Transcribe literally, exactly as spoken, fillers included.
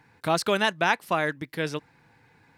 Costco, and that backfired because